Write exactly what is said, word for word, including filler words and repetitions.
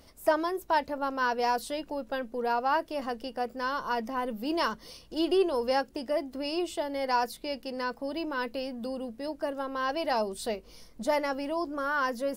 Summons પાઠવવામાં આવ્યા છે। કોઈપણ પુરાવા કે હકીકતના આધાર વિના ઈડીનો વ્યક્તિગત દ્વેષ અને રાજકીય કિન્નાખોરી માટે દુરુપયોગ કરવામાં આવી રહ્યો છે, જેના વિરોધમાં આજે